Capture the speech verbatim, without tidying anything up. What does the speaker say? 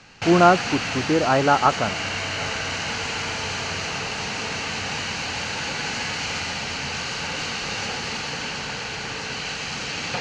पूण आज पुतपुतेर आयला आकांत.